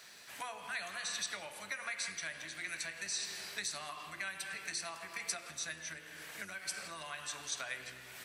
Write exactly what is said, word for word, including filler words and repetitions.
Well, hang on, let's just go off. We're going to make some changes. We're going to take this, this arc, we're going to pick this up. It picked up concentric. You'll notice that the lines all stayed.